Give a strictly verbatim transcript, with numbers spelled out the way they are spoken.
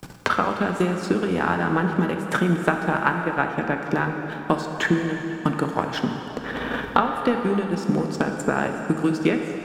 Trauter, sehr surrealer, manchmal extrem satter, angereicherter Klang aus Tönen und Geräuschen. Auf der Bühne des Mozartsaals begrüßt jetzt